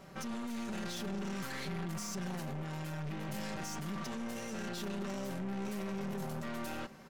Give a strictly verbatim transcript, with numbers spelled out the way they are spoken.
The way that you look inside my head, it's not the way that you love me.